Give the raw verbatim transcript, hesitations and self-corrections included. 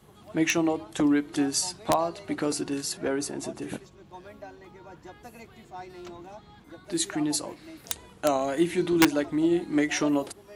Make sure not to rip this part because it is very sensitive. This screen is out. Uh, if you do this like me, make sure not